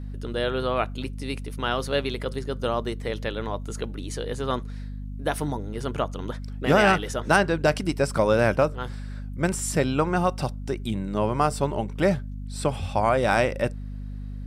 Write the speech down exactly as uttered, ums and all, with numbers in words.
om det har vært litt viktig for meg også, jeg vil ikke at vi skal dra dit helt heller nå, at det skal bli så, jeg ser sånn, det er for mange som prater om det, mener ja, ja. jeg liksom. Nei, det, det er ikke dit jeg skal i det hele tatt. Nei. Men selv om jeg har tatt det inn over meg sånn ordentlig, så har jeg et